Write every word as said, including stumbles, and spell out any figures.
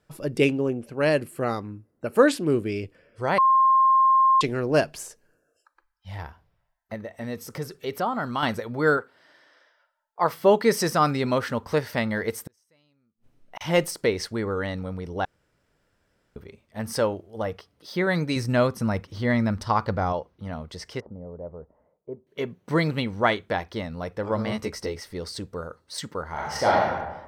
a dangling thread from the first movie. Right. Her lips. Yeah. And and it's because it's on our minds. We're our focus is on the emotional cliffhanger. It's the same headspace we were in when we left the movie. And so like hearing these notes and like hearing them talk about, you know, just kiss me or whatever, it, it brings me right back in. Like the romantic stakes feel super, super high. Sky.